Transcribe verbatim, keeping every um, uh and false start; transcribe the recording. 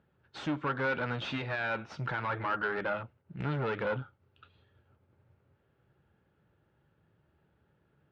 super good, and then she had some kind of like margarita. It was really good.